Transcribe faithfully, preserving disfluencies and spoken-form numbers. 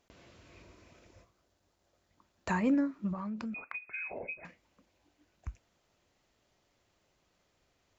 Тайна Ванден.